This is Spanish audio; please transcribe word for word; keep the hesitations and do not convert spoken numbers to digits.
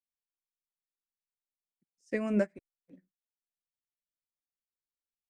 Segunda fila.